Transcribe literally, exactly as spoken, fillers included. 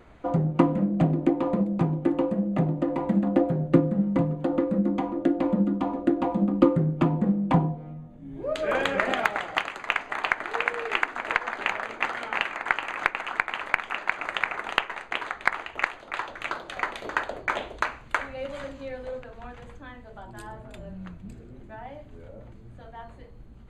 Hear a little bit more this time, the batadas and the, right? Yeah. So that's it.